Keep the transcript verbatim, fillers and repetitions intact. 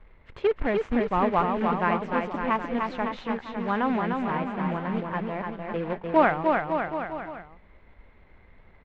Two persons while walking by supposed to pass an obstruction, one on one side and one on the other. They will quarrel.